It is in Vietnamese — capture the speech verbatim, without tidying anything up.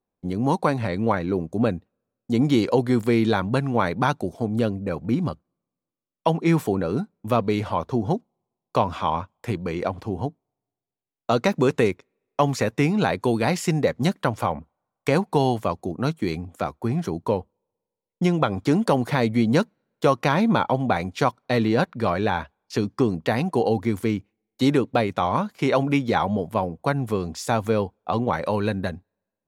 những mối quan hệ ngoài luồng của mình. Những gì Ogilvy làm bên ngoài ba cuộc hôn nhân đều bí mật. Ông yêu phụ nữ và bị họ thu hút, còn họ thì bị ông thu hút. Ở các bữa tiệc, ông sẽ tiến lại cô gái xinh đẹp nhất trong phòng, kéo cô vào cuộc nói chuyện và quyến rũ cô. Nhưng bằng chứng công khai duy nhất cho cái mà ông bạn George Eliot gọi là sự cường tráng của Ogilvy chỉ được bày tỏ khi ông đi dạo một vòng quanh vườn Savile ở ngoại ô London.